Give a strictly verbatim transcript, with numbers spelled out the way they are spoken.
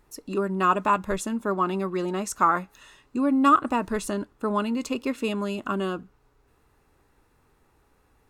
So you are not a bad person for wanting a really nice car. You are not a bad person for wanting to take your family on a